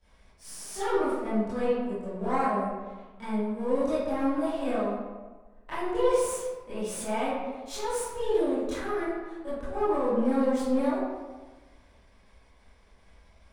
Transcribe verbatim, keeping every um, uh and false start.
Some of them played with the water and rolled it down the hill. And this, they said, shall speedily turn the poor old miller's mill.